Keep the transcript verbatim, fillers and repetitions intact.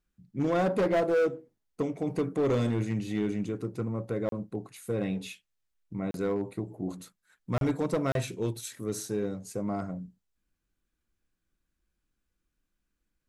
Não é a pegada tão contemporânea hoje em dia. Hoje em dia eu tô tendo uma pegada um pouco diferente, mas é o que eu curto. Mas me conta mais outros que você se amarra.